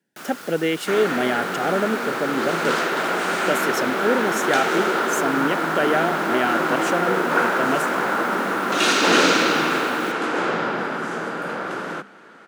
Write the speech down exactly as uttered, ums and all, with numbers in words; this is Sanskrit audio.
प्रदेशे मया चारणं कृतं वर्तते तस्य सम्पूर्णस्यापि सम्यक्तया मया दर्शनं कृतमस्ति।